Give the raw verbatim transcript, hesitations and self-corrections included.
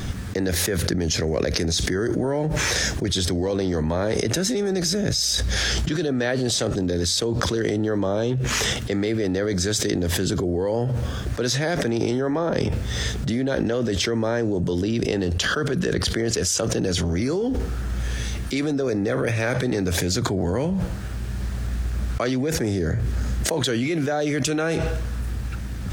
in the fifth dimensional world, like in the spirit world, which is the world in your mind, it doesn't even exist. You can imagine something that is so clear in your mind, and maybe it never existed in the physical world, but it's happening in your mind. Do you not know that your mind will believe and interpret that experience as something that's real, even though it never happened in the physical world? Are you with me here? Folks, are you getting value here tonight?